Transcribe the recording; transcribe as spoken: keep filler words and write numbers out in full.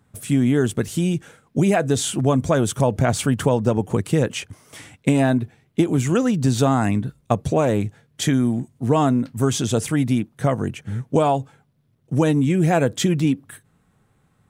a few years, but he we had this one play. It was called Pass three twelve Double Quick Hitch, and it was really designed a play to run versus a three deep coverage. Mm-hmm. Well, when you had a two deep